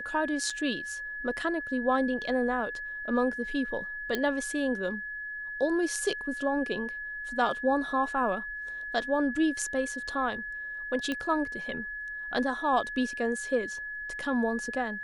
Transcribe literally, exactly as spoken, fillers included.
crowded streets, mechanically winding in and out among the people, but never seeing them, almost sick with longing for that one half hour, that one brief space of time, when she clung to him, and her heart beat against his, to come once again.